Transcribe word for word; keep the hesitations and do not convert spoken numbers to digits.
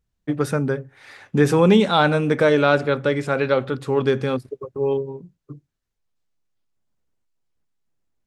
भी पसंद है। जैसे वो नहीं आनंद का इलाज करता है कि सारे डॉक्टर छोड़ देते हैं उसको, बट वो